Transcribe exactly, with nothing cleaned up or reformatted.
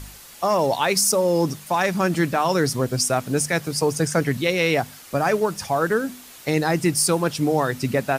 oh, I sold five hundred dollars worth of stuff and this guy sold six hundred. Yeah, yeah, yeah. But I worked harder and I did so much more to get that